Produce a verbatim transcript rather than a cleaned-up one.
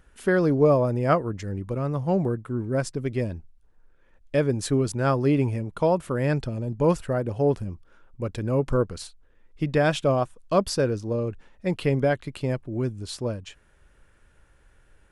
fairly well on the outward journey, but on the homeward grew restive again. Evans, who was now leading him, called for Anton, and both tried to hold him, but to no purpose. He dashed off, upset his load, and came back to camp with the sledge.